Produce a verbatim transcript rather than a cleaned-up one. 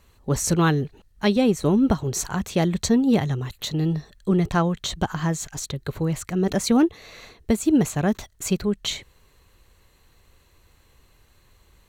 ወስኗል። አያይዞም በአሁን ሰዓት ያሉትን የዓለማችንን እውነታዎች በአሃዝ አስደግፎ ያስቀመጠ ሲሆን በዚህ መሰረት ሴቶች